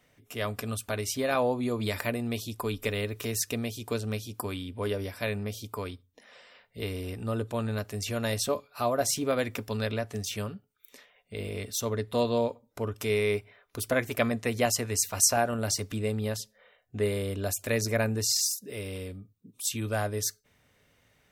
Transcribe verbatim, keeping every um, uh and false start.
que aunque nos pareciera obvio viajar en México y creer que es que México es México y voy a viajar en México y eh, no le ponen atención a eso, ahora sí va a haber que ponerle atención, eh, sobre todo porque pues prácticamente ya se desfasaron las epidemias de las tres grandes eh, ciudades